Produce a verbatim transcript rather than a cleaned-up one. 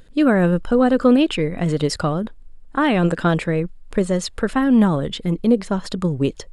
You are of a poetical nature, as it is called. I, on the contrary, possess profound knowledge and inexhaustible wit.